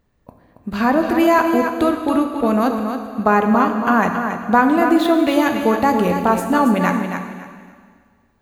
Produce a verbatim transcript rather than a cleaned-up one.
ᱵᱷᱟᱨᱚᱛ ᱨᱮᱭᱟᱜ ᱩᱛᱛᱚᱨ ᱯᱩᱨᱩᱵ ᱯᱚᱱᱚᱛ ᱵᱟᱨᱢᱟ ᱟᱨ ᱵᱟᱝᱞᱟᱫᱤᱥᱚᱢ ᱨᱮᱭᱟᱜ ᱜᱚᱴᱟ ᱜᱮ ᱯᱟᱥᱱᱟᱣ ᱢᱮᱱᱟᱜ ᱾